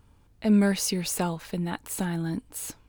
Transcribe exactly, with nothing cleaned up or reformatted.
Immerse yourself in that silence.